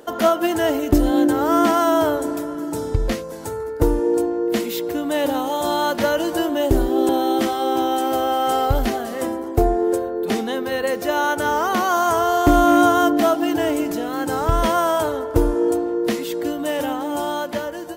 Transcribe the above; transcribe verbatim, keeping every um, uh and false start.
कभी नहीं जाना इश्क मेरा दर्द मेरा है, तूने मेरे जाना कभी नहीं जाना।